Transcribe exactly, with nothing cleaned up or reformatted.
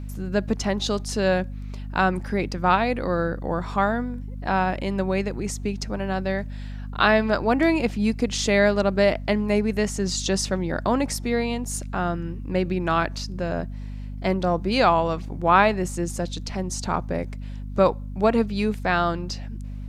the potential to um, create divide or, or harm uh, in the way that we speak to one another. I'm wondering if you could share a little bit, and maybe this is just from your own experience, um, maybe not the end all be all of why this is such a tense topic, but what have you found